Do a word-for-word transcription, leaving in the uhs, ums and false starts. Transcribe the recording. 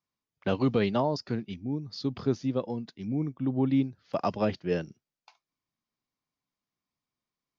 Darüber hinaus können Immunsuppressiva und Immunglobulin verabreicht werden.